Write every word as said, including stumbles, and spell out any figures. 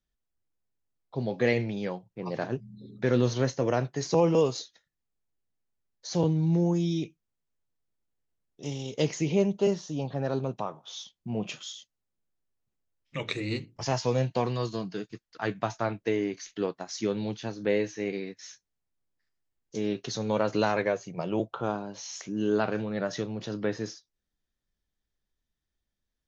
como gremio Ajá. general, pero los restaurantes solos son muy eh, exigentes y en general mal pagos, muchos. Ok. O sea, son entornos donde que hay bastante explotación muchas veces, eh, que son horas largas y malucas. La remuneración muchas veces